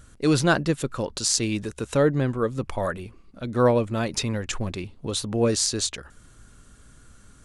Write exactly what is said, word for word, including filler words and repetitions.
It was not difficult to see that the third member of the party, a girl of nineteen or twenty, was the boy's sister.